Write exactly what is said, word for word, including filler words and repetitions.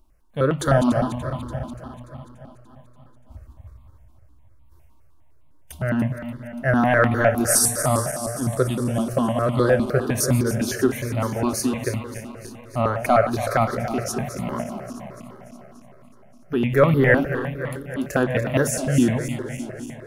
And, and I already have this uh, input into my phone. I'll go ahead and put this in the description down below so you can uh, copy, just copy and paste it. But you go here, you type in S U.